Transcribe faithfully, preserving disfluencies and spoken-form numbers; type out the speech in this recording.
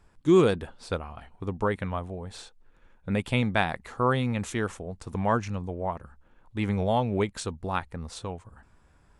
"Good," said I, with a break in my voice, and they came back, hurrying and fearful, to the margin of the water, leaving long wakes of black in the silver.